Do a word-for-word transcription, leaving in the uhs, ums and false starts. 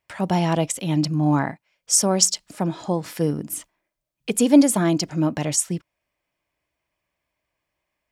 probiotics, and more, sourced from whole foods. It's even designed to promote better sleep.